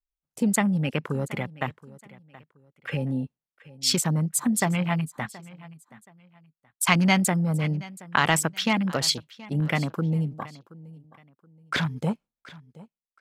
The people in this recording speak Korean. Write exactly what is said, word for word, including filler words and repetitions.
팀장님에게 보여드렸다. 괜히 시선은 천장을 향했다. 잔인한 장면은 알아서 피하는 것이 인간의 본능인다. 그런데